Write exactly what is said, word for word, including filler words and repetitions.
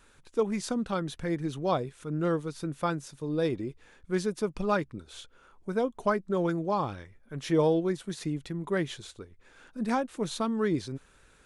though he sometimes paid his wife, a nervous and fanciful lady, visits of politeness, without quite knowing why, and she always received him graciously, and had for some reason